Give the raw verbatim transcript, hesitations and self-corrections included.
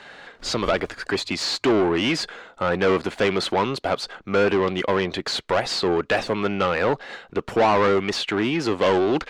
some of Agatha Christie's stories. I know of the famous ones, perhaps Murder on the Orient Express or Death on the Nile, the Poirot mysteries of old,